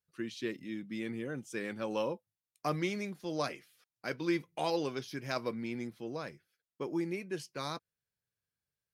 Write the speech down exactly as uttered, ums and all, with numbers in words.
Appreciate you being here and saying hello. A meaningful life. I believe all of us should have a meaningful life, but we need to stop